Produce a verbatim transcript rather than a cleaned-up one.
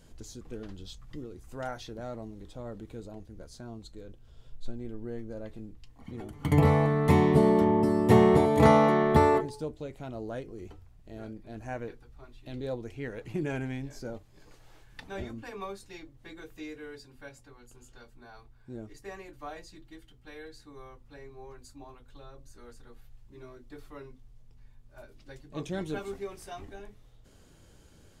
to sit there and just really thrash it out on the guitar, because I don't think that sounds good. So I need a rig that I can, you know, I can still play kind of lightly and and have it and be able to hear it. You know what I mean? Yeah. So. Now you um, play mostly bigger theaters and festivals and stuff now. Yeah. Is there any advice you'd give to players who are playing more in smaller clubs or sort of, you know, different? Uh, like you in terms of with your own sound guy?